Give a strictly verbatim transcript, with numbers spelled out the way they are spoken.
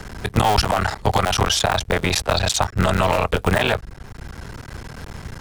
nyt nousevan kokonaisuudessa S and P viisisatasessa noin nolla pilkku neljä